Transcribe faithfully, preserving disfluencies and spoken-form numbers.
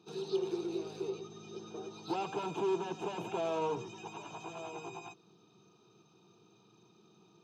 Welcome to the Tesco.